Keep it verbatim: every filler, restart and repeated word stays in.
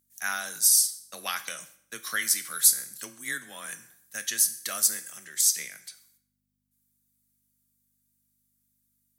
as the wacko, the crazy person, the weird one that just doesn't understand.